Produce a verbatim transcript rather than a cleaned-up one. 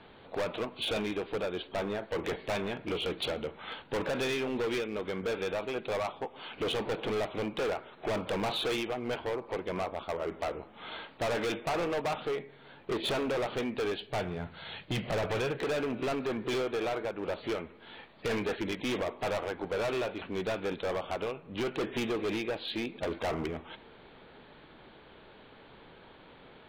cuatro se han ido fuera de España porque España los ha echado, porque ha tenido un gobierno que en vez de darle trabajo los ha puesto en la frontera. Cuanto más se iban mejor, porque más bajaba el paro. Para que el paro no baje echando a la gente de España y para poder crear un plan de empleo de larga duración, en definitiva para recuperar la dignidad del trabajador, yo te pido que digas sí al cambio.